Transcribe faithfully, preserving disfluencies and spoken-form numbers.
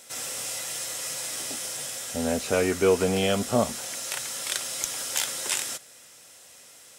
And that's how you build an E M pump.